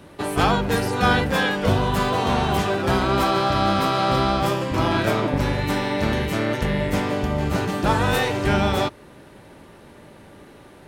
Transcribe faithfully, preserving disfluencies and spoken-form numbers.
Without this life they're gone out my way. Like a